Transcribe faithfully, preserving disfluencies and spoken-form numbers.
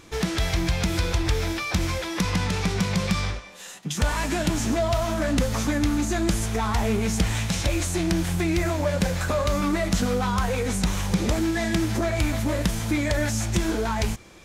Dragons roar in the crimson skies, chasing fear where the courage lies. Women brave with fierce delight.